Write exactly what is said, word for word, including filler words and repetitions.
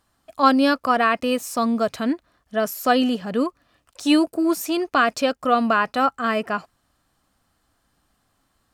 अन्य कराटे सङ्गठन र शैलीहरू क्योकुसिन पाठ्यक्रमबाट आएका हुन्।